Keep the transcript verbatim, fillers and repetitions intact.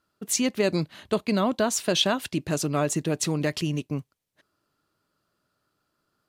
reduziert werden. Doch genau das verschärft die Personalsituation der Kliniken.